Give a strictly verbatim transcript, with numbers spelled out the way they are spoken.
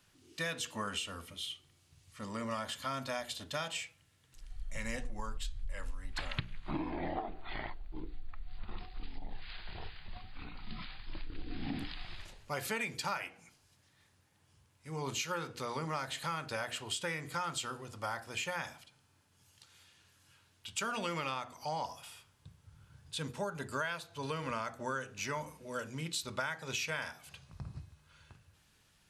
dead square surface for the Luminox contacts to touch, and it works every time. By fitting tight, it will ensure that the Luminox contacts will stay in concert with the back of the shaft. To turn a Luminox off, it's important to grasp the Luminox where it, where it meets the back of the shaft.